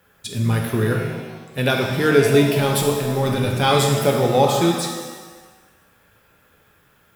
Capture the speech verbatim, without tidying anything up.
in my career, and I've appeared as lead counsel in more than a thousand federal lawsuits